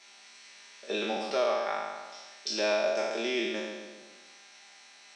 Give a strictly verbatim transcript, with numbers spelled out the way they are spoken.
المخترعة لتقليل من